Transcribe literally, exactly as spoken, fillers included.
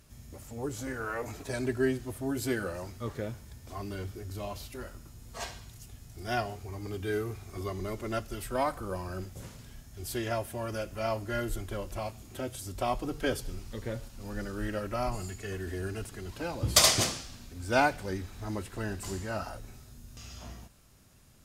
before zero, ten degrees before zero. Okay. On the exhaust strip. Now, what I'm going to do is I'm going to open up this rocker arm and see how far that valve goes until it top, touches the top of the piston. Okay. And we're going to read our dial indicator here, and it's going to tell us exactly how much clearance we got.